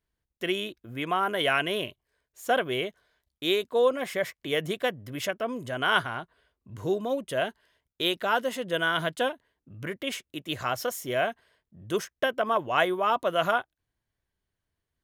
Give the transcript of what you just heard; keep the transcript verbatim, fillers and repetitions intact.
त्रि विमानयाने सर्वे एकोनषष्ट्यधिकद्विशतं जनाः, भूमौ च एकादश जनाः च ब्रिटिश् इतिहासस्य दुष्टतमवाय्वापदः